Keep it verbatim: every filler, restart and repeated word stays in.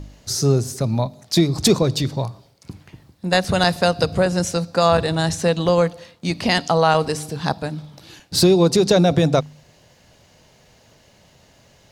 是什么？最最后一句话。And that's when I felt the presence of God, and I said, Lord, you can't allow this to happen. 所以我就在那边的。